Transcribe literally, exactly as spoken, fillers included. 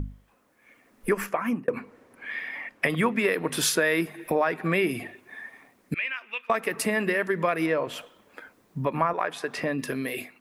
You'll find him. And you'll be able to say, like me, it may not look like a ten to everybody else, but my life's a ten to me.